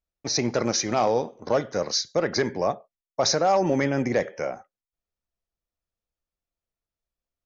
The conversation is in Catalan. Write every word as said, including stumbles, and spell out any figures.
La premsa internacional, Reuters, per exemple, passarà el moment en directe.